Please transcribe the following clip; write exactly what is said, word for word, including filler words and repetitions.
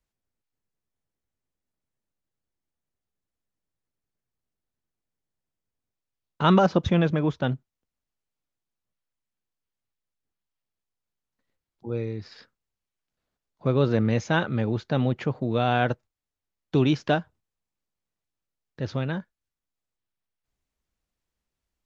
Ambas opciones me gustan. Pues juegos de mesa, me gusta mucho jugar Turista, ¿te suena?